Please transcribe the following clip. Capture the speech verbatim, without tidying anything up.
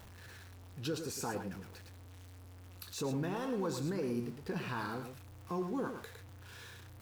Just a side note. So man was made to have a work.